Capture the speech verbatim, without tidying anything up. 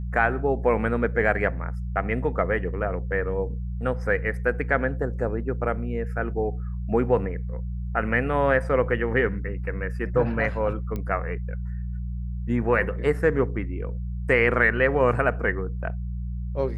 calvo por lo menos me pegaría más. También con cabello, claro, pero no sé, estéticamente el cabello para mí es algo muy bonito. Al menos eso es lo que yo veo en mí, que me siento mejor con cabello. Y bueno, Ok. esa es mi opinión. Te relevo ahora la pregunta. Ok.